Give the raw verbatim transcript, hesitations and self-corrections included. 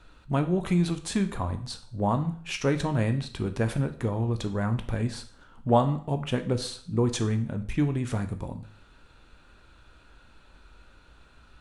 My walking is of two kinds. One, straight on end to a definite goal at a round pace. One, objectless, loitering and purely vagabond.